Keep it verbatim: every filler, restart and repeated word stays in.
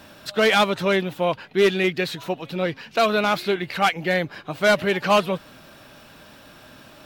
It's great advertisement for Beaton League District Football tonight. That was an absolutely cracking game, and fair play to Cosmo.